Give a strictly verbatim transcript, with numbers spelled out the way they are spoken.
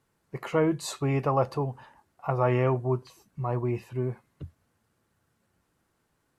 The crowd swayed a little as I elbowed my way through.